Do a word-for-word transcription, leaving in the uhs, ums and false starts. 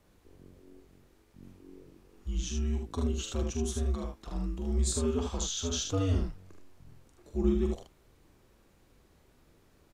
にじゅうよっかに北朝鮮が弾道ミサイル発射したやん。これで